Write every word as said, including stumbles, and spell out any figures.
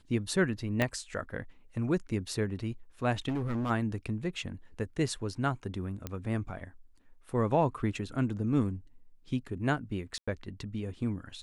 The absurdity next struck her, and with the absurdity flashed into her mind the conviction that this was not the doing of a vampire. For of all creatures under the moon, he could not be expected to be a humorist.